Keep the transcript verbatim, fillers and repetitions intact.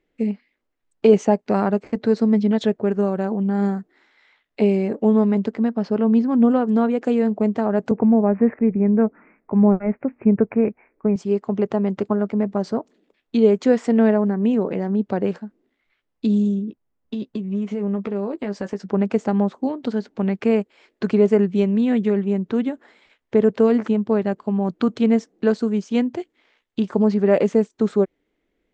Eh, Exacto, ahora que tú eso mencionas, recuerdo ahora una, eh, un momento que me pasó lo mismo, no lo no había caído en cuenta, ahora tú como vas describiendo como esto, siento que coincide completamente con lo que me pasó, y de hecho ese no era un amigo, era mi pareja, y, y, y dice uno, pero oye, o sea, se supone que estamos juntos, se supone que tú quieres el bien mío, yo el bien tuyo, pero todo el tiempo era como tú tienes lo suficiente y como si fuera, ese es tu suerte.